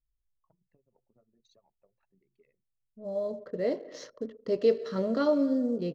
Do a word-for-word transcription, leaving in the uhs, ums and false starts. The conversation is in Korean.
컴퓨터에서 먹고 사는 데는 지장 없다고 다들 얘기해요. 어, 그래? 그 되게 반가운